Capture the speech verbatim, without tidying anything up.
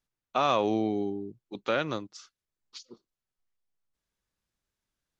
Ah, o, o Tenant.